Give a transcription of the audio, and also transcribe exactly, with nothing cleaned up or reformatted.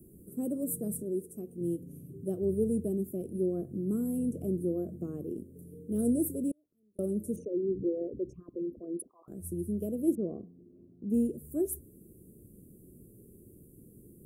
incredible stress relief technique that will really benefit your mind and your body. Now in this video, I'm going to show you where the tapping points are so you can get a visual. The first